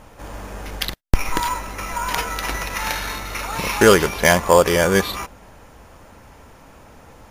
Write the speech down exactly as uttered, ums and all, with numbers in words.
Really good sound quality out of this.